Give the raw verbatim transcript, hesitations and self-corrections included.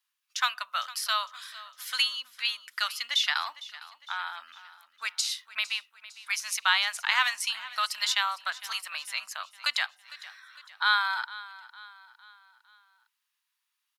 chunk of both. So flea breed Ghost in the Shell, um, which maybe recency bias. I haven't seen Ghost in the Shell, but Flea's amazing, so good job. Uh,